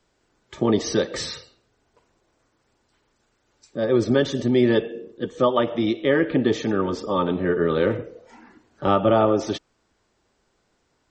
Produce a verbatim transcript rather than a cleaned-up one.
twenty-six. Uh, it was mentioned to me that it felt like the air conditioner was on in here earlier, uh, but I was